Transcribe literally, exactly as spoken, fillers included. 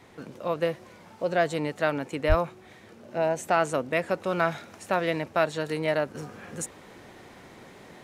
Ovde odrađen je travnati deo, staza od behatona, stavljen je par žardinjera.